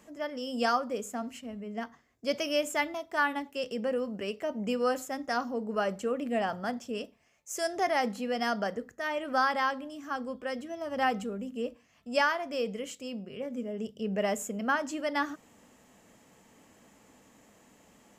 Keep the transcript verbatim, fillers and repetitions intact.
ಅದರಲ್ಲಿ ಯಾವುದೇ ಸಂಶಯವಿಲ್ಲ. ಜೊತೆಗೆ ಸಣ್ಣ ಕಾರಣಕ್ಕೆ ಇಬ್ಬರು ಬ್ರೇಕಪ್ ಡಿವೋರ್ಸ್ ಅಂತ ಹೋಗುವ ಜೋಡಿಗಳ ಮಧ್ಯೆ ಸುಂದರ ಜೀವನ ಬದುಕ್ತಾ ಇರುವ ರಾಗಿಣಿ ಹಾಗೂ ಪ್ರಜ್ವಲ್ ಅವರ ಜೋಡಿಗೆ ಯಾರದೇ ದೃಷ್ಟಿ ಬೀಳದಿರಲಿ. ಇಬ್ಬರ ಸಿನಿಮಾ ಜೀವನ